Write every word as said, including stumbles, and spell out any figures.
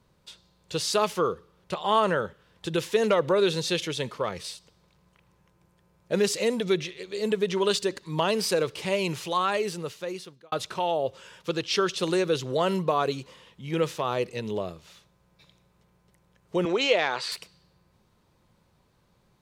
to suffer, to honor, to defend our brothers and sisters in Christ. And this individualistic mindset of Cain flies in the face of God's call for the church to live as one body, unified in love. When we ask,